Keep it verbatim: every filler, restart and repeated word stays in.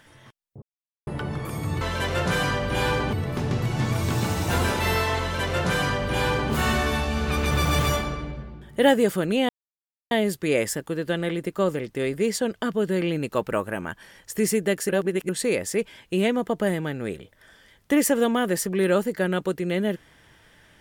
Ραδιοφωνία ες μπι ες. Ακούτε το αναλυτικό δελτίο ειδήσεων από το ελληνικό πρόγραμμα. Στη σύνταξη και την παρουσίαση η Έμα Παπαεμμανουήλ. Τρεις εβδομάδες συμπληρώθηκαν από την έναρξη